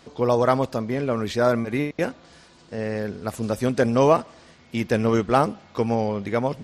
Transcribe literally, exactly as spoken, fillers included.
Colaboramos también la Universidad de Almería, eh, la Fundación Tecnova y Tecnoviplan como, digamos,